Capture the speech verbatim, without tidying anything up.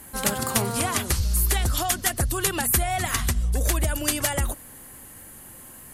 dot com. Yeah, stakeholder tatuli masela ukudia muibala